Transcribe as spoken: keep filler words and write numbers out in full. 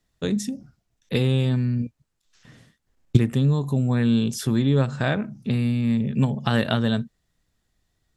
Oasis. Em, Le tengo como el subir y bajar. Eh, no, ade- adelante.